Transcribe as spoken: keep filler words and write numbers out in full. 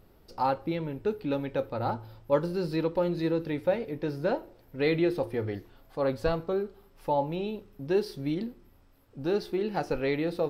R P M into kilometer per hour. What is this zero point zero three five? It is the radius of your wheel. For example, for me, this wheel, this wheel has a radius of